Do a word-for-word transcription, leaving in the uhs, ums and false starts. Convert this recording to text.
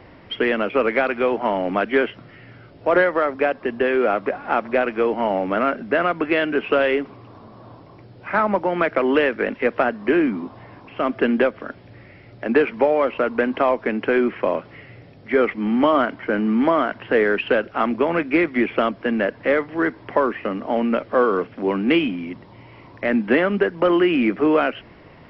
See, and I said, I got to go home. I just, whatever I've got to do, I've, I've got to go home. And I, then I began to say, how am I going to make a living if I do something different? And this voice I'd been talking to for just months and months here said, I'm going to give you something that every person on the earth will need, and them that believe who I